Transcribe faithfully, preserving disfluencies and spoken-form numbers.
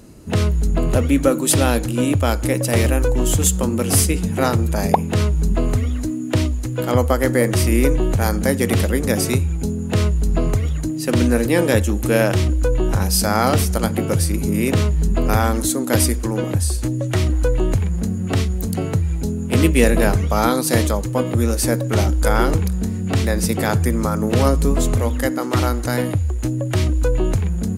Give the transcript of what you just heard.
Lebih bagus lagi pakai cairan khusus pembersih rantai. Kalau pakai bensin, rantai jadi kering gak sih? Sebenarnya nggak juga, asal setelah dibersihin langsung kasih pelumas. Ini biar gampang, saya copot wheelset belakang dan sikatin manual tuh sproket sama rantai.